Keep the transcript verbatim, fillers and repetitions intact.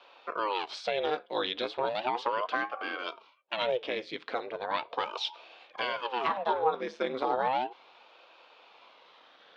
Or you've seen it, or you just really have some time to beat it. In any case, you've come to the right place. And if you haven't done one of these things already,